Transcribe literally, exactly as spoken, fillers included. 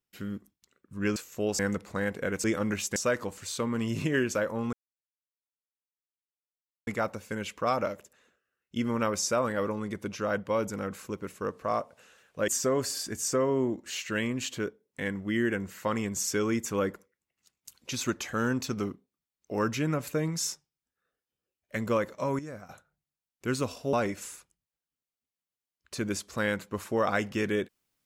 to really full understand the plant at its understand cycle. For so many years, I only got the finished product. Even when I was selling, I would only get the dried buds and I would flip it for a prop. Like, so it's so strange to and weird and funny and silly to like just return to the origin of things and go like, oh yeah, there's a whole life to this plant before I get it